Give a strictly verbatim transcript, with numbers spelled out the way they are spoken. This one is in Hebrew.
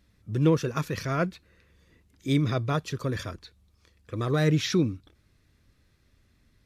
בנו של אף אחד עם הבת של כל אחד. כלומר, לא היה רישום.